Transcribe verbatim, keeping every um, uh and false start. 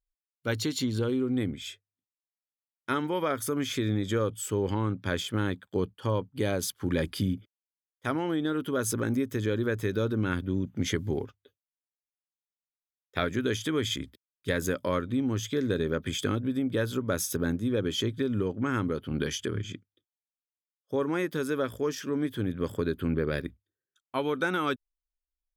و چه چیزایی رو نمیشه. انواع و اقسام شیرینیجات، سوهان، پشمک، قطاب، گز، پولکی، تمام اینا رو تو بسته‌بندی تجاری و تعداد محدود میشه برد. توجه داشته باشید، گز آردی مشکل داره و پیشنهاد میدیم گز رو بسته‌بندی و به شکل لقمه همراهتون داشته باشید. خرمای تازه و خشک رو میتونید با خودتون ببرید. آوردن آج...